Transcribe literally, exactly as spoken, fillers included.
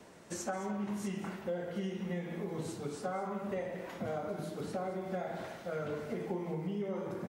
stavnici, ki ne vzpostavite, vzpostavite ekonomijo